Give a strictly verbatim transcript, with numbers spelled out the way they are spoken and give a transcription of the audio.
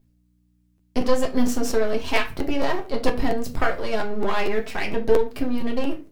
It doesn't necessarily have to be that. It depends partly on why you're trying to build community.